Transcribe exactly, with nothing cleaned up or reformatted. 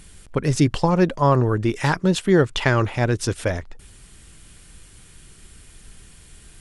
But as he plodded onward, the atmosphere of town had its effect.